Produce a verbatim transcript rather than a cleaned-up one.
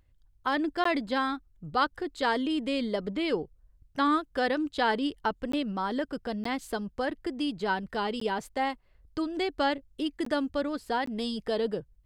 अनघड़ जां बक्ख चाल्ली दे लभदे ओ तां कर्मचारी अपने मालक कन्नै संपर्क दी जानकारी आस्तै तुं'दे पर इकदम भरोसा नेईं करग।